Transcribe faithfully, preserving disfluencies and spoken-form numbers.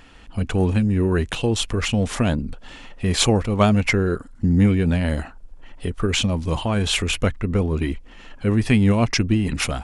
I told him you were a close personal friend, a sort of amateur millionaire, a person of the highest respectability, everything you ought to be, in fact.